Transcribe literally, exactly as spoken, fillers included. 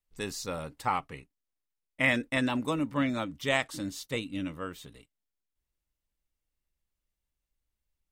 this uh, topic, and and I'm going to bring up Jackson State University.